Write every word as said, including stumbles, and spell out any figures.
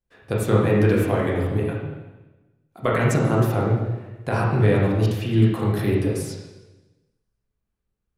Dazu am Ende der Folge noch mehr. Aber ganz am Anfang, da hatten wir ja noch nicht viel Konkretes.